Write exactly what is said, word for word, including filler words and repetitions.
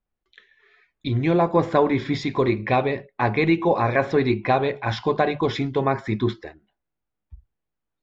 Inolako zauri fisikorik gabe, ageriko arrazoirik gabe askotariko sintomak zituzten.